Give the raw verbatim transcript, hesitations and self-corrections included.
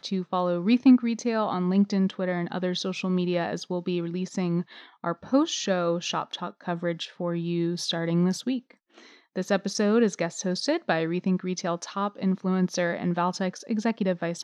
to follow Rethink Retail on LinkedIn, Twitter, and other social media, as we'll be releasing our post-show Shop Talk coverage for you starting this week. This episode is guest hosted by Rethink Retail top influencer and Valtex Executive Vice